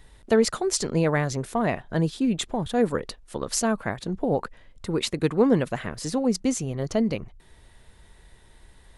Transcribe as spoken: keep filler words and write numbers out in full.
There is constantly a rousing fire and a huge pot over it, full of sauerkraut and pork, to which the good woman of the house is always busy in attending.